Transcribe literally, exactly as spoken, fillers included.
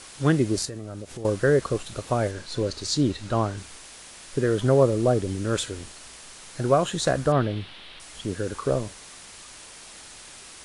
Wendy was sitting on the floor very close to the fire so as to see to darn, for there was no other light in the nursery, and while she sat darning, she heard a crow.